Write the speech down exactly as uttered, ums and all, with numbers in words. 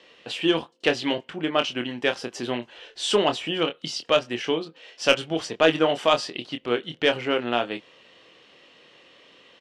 à suivre. Quasiment tous les matchs de l'Inter cette saison sont à suivre. Il s'y passe des choses. Salzbourg, c'est pas évident en face, équipe hyper jeune là avec